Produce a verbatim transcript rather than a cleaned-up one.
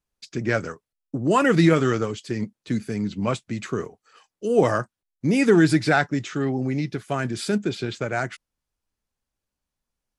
together. One or the other of those t- two things must be true, or neither is exactly true, and we need to find a synthesis that actually